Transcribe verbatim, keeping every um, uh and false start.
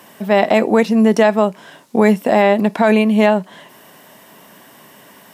Uh, Outwitting the Devil with uh, Napoleon Hill.